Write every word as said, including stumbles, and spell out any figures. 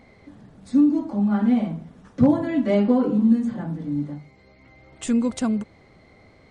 중국 공안에 돈을 내고 있는 사람들입니다. 중국 정부